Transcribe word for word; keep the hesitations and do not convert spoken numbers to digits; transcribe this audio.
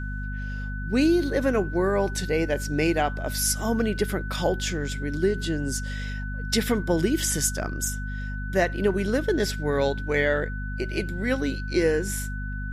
We live in a world today that's made up of so many different cultures, religions, different belief systems that, you know, we live in this world where it, it really is